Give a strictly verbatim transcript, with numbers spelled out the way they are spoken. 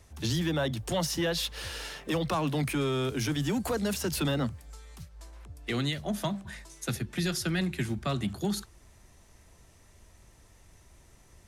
j v mag point c h et on parle donc euh, jeux vidéo. Quoi de neuf cette semaine ? Et on y est enfin. Ça fait plusieurs semaines que je vous parle des grosses